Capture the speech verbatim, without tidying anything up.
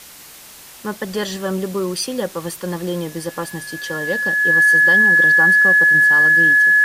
Мы поддерживаем любые усилия по восстановлению безопасности человека и воссозданию гражданского потенциала Гаити.